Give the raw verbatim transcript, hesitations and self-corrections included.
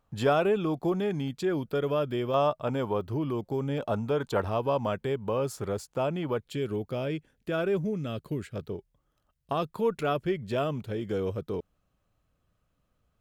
જ્યારે લોકોને નીચે ઉતરવા દેવા અને વધુ લોકોને અંદર ચઢાવવા માટે બસ રસ્તાની વચ્ચે રોકાઈ ત્યારે હું નાખુશ હતો. આખો ટ્રાફિક જામ થઈ ગયો હતો.